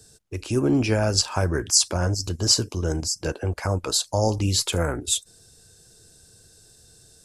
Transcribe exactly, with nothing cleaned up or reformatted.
The Cuban jazz hybrid spans the disciplines that encompass all these terms.